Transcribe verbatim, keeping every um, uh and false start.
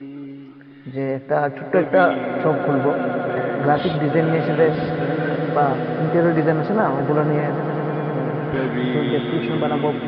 যে একটা ছোট্ট একটা শপ খুলবো, গ্রাফিক ডিজাইন নিয়ে এসে বা ইন্টেরিয়র ডিজাইন আছে না, ওইগুলো নিয়ে বানাবো।